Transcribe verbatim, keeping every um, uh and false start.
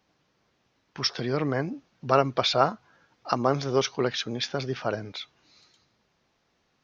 Posteriorment varen passar a mans de dos col·leccionistes diferents.